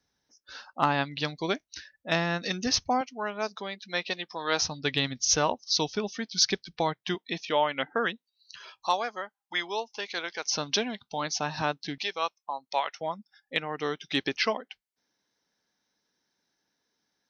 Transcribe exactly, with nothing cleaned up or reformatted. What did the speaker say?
I am Guillaume Coudet, and in this part we're not going to make any progress on the game itself, so feel free to skip to part two if you are in a hurry. However, we will take a look at some generic points I had to give up on part one in order to keep it short.